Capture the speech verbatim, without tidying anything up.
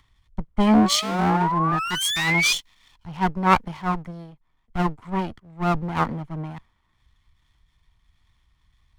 But then she moaned in liquid Spanish, I had not beheld thee, thou great rub mountain of a man.